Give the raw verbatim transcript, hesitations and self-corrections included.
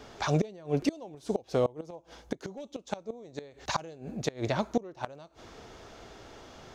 방대한 양을 뛰어넘을 수가 없어요. 그래서 그것조차도 이제 다른 이제 그냥 학부를 다른 학